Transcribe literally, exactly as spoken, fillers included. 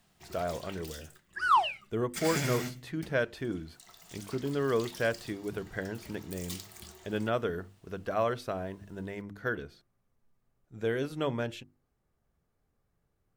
style underwear. The report notes two tattoos, including the rose tattoo with her parents' nickname and another with a dollar sign and the name Curtis. There is no mention